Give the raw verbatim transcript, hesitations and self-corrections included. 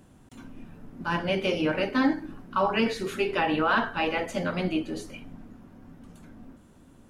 Barnetegi horretan, haurrek sufrikarioak pairatzen omen dituzte.